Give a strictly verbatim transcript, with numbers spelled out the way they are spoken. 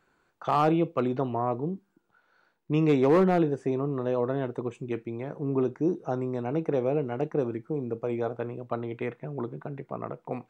காரிய பலிதமாகும். நீங்கள் எவ்வளோ நாள் இதை செய்யணும்னு உடனே அடுத்த கொஸ்டின் கேட்பீங்க. உங்களுக்கு நீங்கள் நினைக்கிற வேலை நடக்கிற வரைக்கும் இந்த பரிகாரத்தை நீங்கள் பண்ணிக்கிட்டே இருக்கேன், உங்களுக்கு கண்டிப்பாக நடக்கும்.